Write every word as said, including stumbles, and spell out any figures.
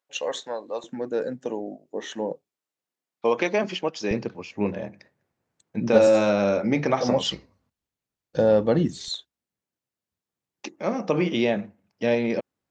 ماتش ارسنال اسمه ده انتر وبرشلونه. هو كده كده مفيش ماتش زي انتر برشلونه يعني. انت بس مين كان احسن ماتش؟ ماتش آه باريس. اه طبيعي يعني يعني